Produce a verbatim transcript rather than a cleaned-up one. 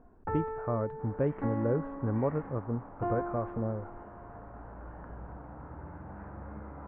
Beat hard and bake in a loaf in a moderate oven for about half an hour.